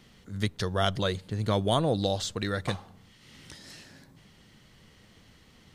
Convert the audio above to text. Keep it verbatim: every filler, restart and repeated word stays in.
Victor Radley. Do you think I won or lost? What do you reckon?